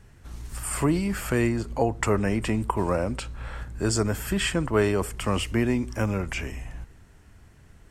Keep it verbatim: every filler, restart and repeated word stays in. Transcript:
Three-phase alternating current is an efficient way of transmitting energy.